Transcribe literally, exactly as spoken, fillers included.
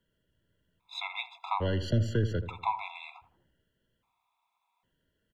Ce mythe travaille sans cesse à tout embellir.